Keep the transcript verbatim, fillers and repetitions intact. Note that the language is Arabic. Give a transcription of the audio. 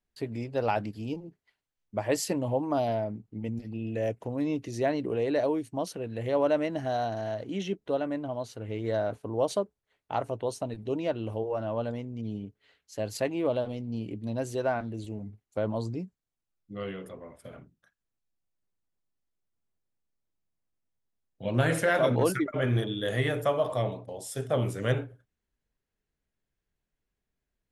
الجديدة العاديين. بحس ان هم من الكوميونيتيز يعني القليلة قوي في مصر، اللي هي ولا منها ايجيبت ولا منها مصر، هي في الوسط، عارفة توصل الدنيا، اللي هو انا ولا مني سرسجي ولا مني ابن ناس زيادة عن اللزوم. فاهم قصدي؟ ايوه طبعا فاهم. والله طب فعلا قول لي بسبب بقى. ان اللي هي طبقه متوسطه من زمان،